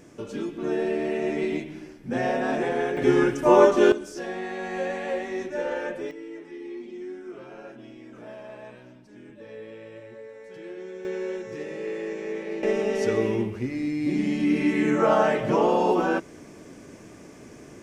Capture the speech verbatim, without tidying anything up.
To play, then I heard good fortune say they're dealing you a new hand today, today. So here I go.